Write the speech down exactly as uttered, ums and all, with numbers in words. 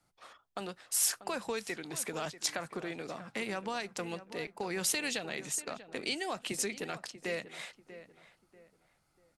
あの、すっごい吠えてるんですけど、あっちから来る犬が。え、やばいと思って、こう寄せるじゃないですか。でも犬は気づいてなくて、